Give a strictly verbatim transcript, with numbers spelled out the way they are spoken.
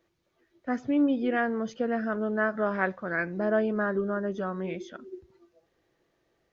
تصمیم می‌گیرند مشکل حمل و نقل را حل کنند برای معلولان جامعه‌شان.